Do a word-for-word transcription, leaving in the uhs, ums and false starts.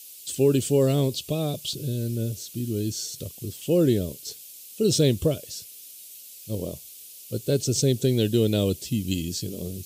forty-four ounce pops, and uh, Speedway's stuck with forty ounce for the same price. Oh well. But that's the same thing they're doing now with T Vs, you know.